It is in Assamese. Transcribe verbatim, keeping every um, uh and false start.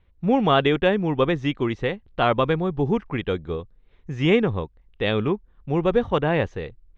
মোৰ মা-দেউতাই মোৰ বাবে যি কৰিছে তাৰ বাবে মই বহুত কৃতজ্ঞ। যিয়েই নহওক তেওঁলোক মোৰ বাবে সদায় আছে।